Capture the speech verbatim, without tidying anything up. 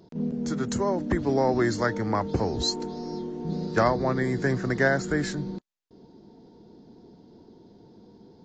To the twelve people always liking my post, y'all want anything from the gas station?